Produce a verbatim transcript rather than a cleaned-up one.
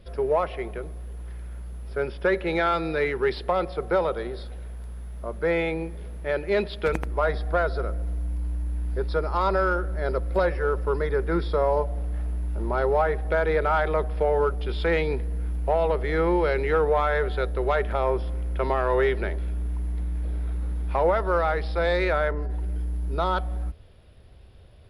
to Washington since taking on the responsibilities of being an instant vice president. It's an honor and a pleasure for me to do so, and my wife Betty and I look forward to seeing all of you and your wives at the White House tomorrow evening. However, I say I'm not